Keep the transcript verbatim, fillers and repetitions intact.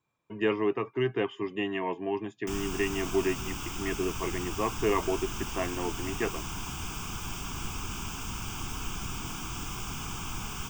Поддерживает открытое обсуждение возможности внедрения более гибких методов организации работы специального комитета.